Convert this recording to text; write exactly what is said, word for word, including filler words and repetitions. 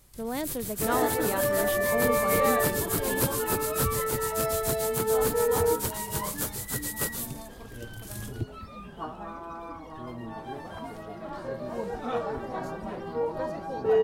The Lancers acknowledged the apparition only by increasing speed.